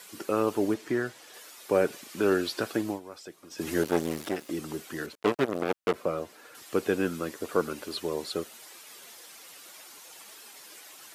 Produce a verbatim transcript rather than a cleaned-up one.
of a wit beer, but there's definitely more rusticness in here than you get in wit beers, both in the malt profile, but then in like the ferment as well. So